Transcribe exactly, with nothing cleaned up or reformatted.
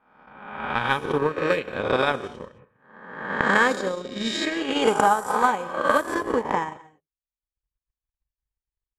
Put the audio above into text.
Wait, a laboratory. Nigel, you sure you ate a dog's life. What's up with that?